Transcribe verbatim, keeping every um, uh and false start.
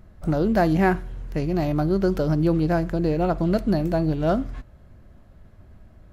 nữ chúng ta gì ha, thì cái này mà cứ tưởng tượng hình dung vậy thôi, cái điều đó là con nít này chúng ta người lớn.